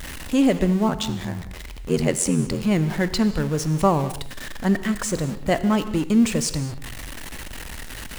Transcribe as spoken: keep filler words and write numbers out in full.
He had been watching her. It had seemed to him her temper was involved, an accident that might be interesting.